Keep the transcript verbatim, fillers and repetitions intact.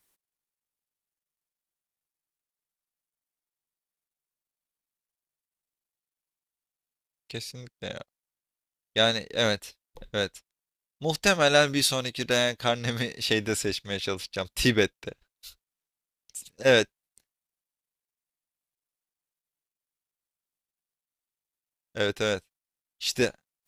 Kesinlikle ya. Yani evet. Evet. Muhtemelen bir sonraki reenkarnemi şeyde seçmeye çalışacağım. Tibet'te. Evet. Evet evet. İşte